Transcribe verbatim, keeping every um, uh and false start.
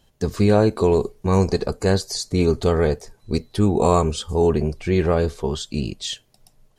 The vehicle mounted a cast steel turret with two arms holding three rifles each.